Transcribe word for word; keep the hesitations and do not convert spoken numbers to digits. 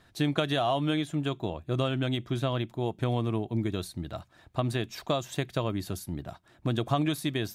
지금까지 아홉 명이 숨졌고 여덟 명이 부상을 입고 병원으로 옮겨졌습니다. 밤새 추가 수색 작업이 있었습니다. 먼저 광주 씨비에스